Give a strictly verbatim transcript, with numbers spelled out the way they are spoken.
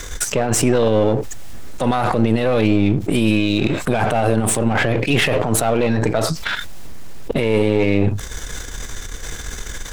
que han sido tomadas con dinero y, y gastadas de una forma irresponsable en este caso. Eh,